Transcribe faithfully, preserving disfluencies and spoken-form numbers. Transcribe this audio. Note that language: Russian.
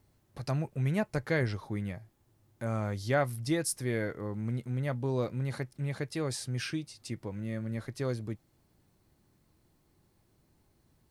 Потому у меня такая же хуйня. Я в детстве, мне, у меня было, мне, мне хотелось смешить, типа, мне, мне хотелось быть